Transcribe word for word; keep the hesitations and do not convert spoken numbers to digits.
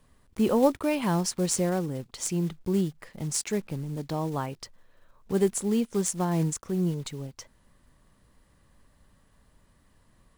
The old gray house where Sarah lived seemed bleak and stricken in the dull light, with its leafless vines clinging to it.